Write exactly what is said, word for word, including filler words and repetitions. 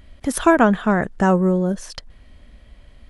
'Tis heart on heart thou rulest.